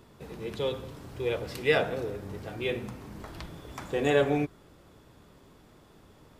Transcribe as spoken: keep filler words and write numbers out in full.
De hecho, tuve la posibilidad, ¿no? de, de también tener algún